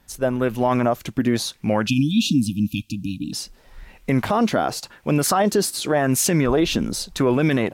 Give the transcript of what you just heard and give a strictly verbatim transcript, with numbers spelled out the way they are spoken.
to then live long enough to produce more generations of infected babies. In contrast, when the scientists ran simulations to eliminate